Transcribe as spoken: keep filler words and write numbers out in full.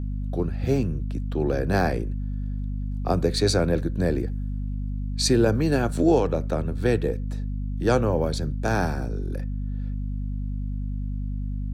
kun henki tulee näin. Anteeksi, Jesaja neljäkymmentäneljä. Sillä minä vuodatan vedet janovaisen päälle